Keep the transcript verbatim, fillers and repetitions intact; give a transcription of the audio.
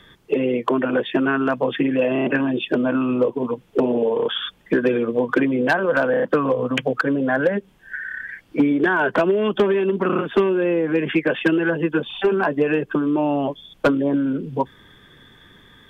eh, con relación a la posibilidad de intervención de los grupos, del grupo criminal, ¿verdad? De estos grupos criminales. Y nada, estamos todavía en un proceso de verificación de la situación. Ayer estuvimos también